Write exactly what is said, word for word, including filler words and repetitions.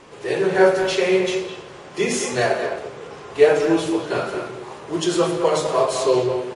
Then you have to change this method, get rules for country, which is of course not so